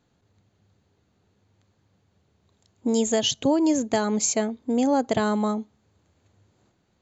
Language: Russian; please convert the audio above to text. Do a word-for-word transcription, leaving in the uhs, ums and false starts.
ни за что не сдамся мелодрама